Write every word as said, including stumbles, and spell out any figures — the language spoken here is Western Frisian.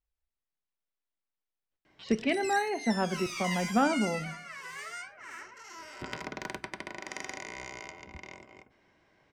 Se kinne my en se hawwe dit fan my dwaan wollen.